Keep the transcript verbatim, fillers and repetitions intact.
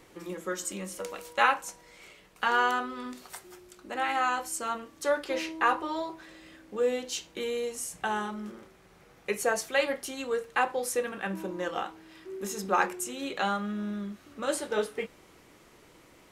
university and stuff like that. Um, then I have some Turkish apple, which is, um, it says flavored tea with apple, cinnamon and vanilla. This is black tea. Um, most of those pictures